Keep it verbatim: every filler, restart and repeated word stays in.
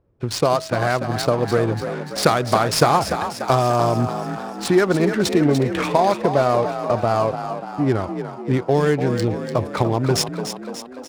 have sought to have them celebrated side by side. Um, so you have an interesting, when we talk about, about you know, the origins of, of Columbus,